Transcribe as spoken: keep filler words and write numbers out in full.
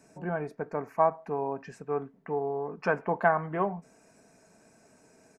Prima rispetto al fatto c'è stato il tuo, cioè il tuo cambio